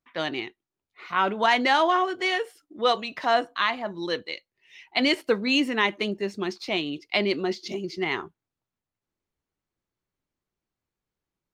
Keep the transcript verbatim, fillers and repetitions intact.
on it. How do I know all of this? Well, because I have lived it. And it's the reason I think this must change, and it must change now.